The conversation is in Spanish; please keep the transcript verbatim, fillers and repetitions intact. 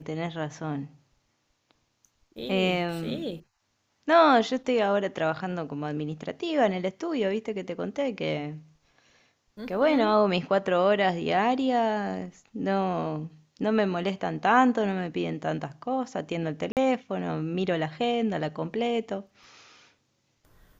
tenés razón. Y Em, sí. no, yo estoy ahora trabajando como administrativa en el estudio, viste que te conté que, que bueno, Ujú. hago mis cuatro horas diarias, no, no me molestan tanto, no me piden tantas cosas, atiendo el teléfono, miro la agenda, la completo.